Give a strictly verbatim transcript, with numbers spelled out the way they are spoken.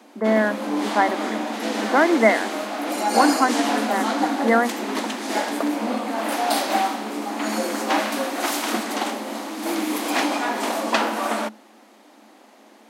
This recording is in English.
there inside of you. It's already there. one hundred percent guaranteed.